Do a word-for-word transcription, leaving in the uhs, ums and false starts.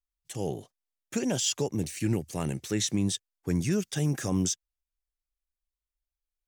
Tall. Putting a Scotmid funeral plan in place means when your time comes,